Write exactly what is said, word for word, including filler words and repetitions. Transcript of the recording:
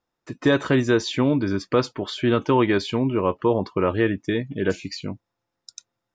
Cette théâtralisation des espaces poursuit l'interrogation du rapport entre la réalité et la fiction.